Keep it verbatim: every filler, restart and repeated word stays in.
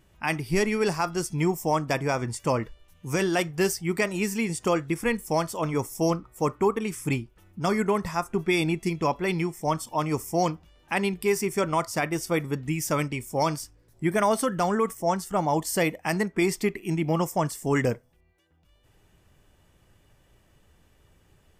And here you will have this new font that you have installed. Well, like this, you can easily install different fonts on your phone for totally free. Now you don't have to pay anything to apply new fonts on your phone, and in case if you're not satisfied with these seventy fonts, you can also download fonts from outside and then paste it in the monofonts folder.